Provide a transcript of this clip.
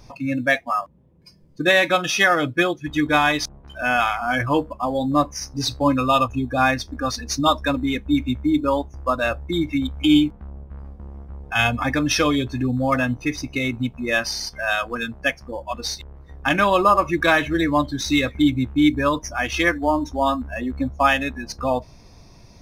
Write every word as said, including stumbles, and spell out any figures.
talking in the background. Today I'm gonna share a build with you guys. Uh, I hope I will not disappoint a lot of you guys, because it's not gonna be a PvP build but a PvE. Um, I'm gonna show you to do more than fifty K D P S uh, within Tactical Odyssey. I know a lot of you guys really want to see a PvP build. I shared once one, uh, you can find it, it's called